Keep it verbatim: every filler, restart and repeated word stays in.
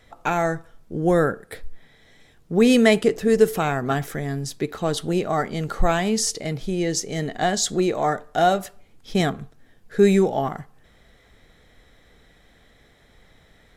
our work. We make it through the fire, my friends, because we are in Christ and He is in us. We are of Him, who you are.